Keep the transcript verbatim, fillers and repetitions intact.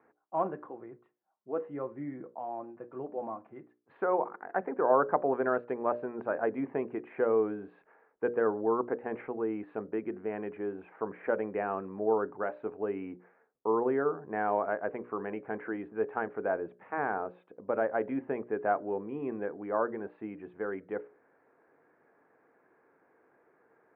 On the COVID, what's your view on the global market? So I think there are a couple of interesting lessons. I, I do think it shows that there were potentially some big advantages from shutting down more aggressively earlier. Now, I, I think for many countries, the time for that is past, but I, I do think that that will mean that we are going to see just very different